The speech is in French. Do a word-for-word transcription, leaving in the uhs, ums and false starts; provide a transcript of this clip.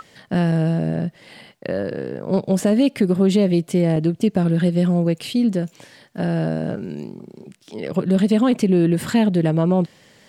Euh, euh, on, on savait que Grosget avait été adopté par le révérend Wakefield. Euh, le révérend était le, le frère de la maman